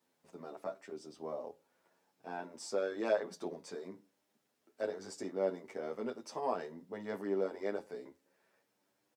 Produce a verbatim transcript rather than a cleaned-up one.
of the manufacturers as well. And so, yeah, it was daunting, and it was a steep learning curve. And at the time, when you're ever you're learning anything,